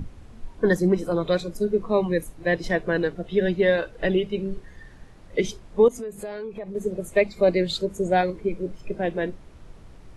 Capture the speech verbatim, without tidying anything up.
Und deswegen bin ich jetzt auch nach Deutschland zurückgekommen. Jetzt werde ich halt meine Papiere hier erledigen. Ich muss mir sagen, ich habe ein bisschen Respekt vor dem Schritt zu sagen, okay, gut, ich gebe halt mein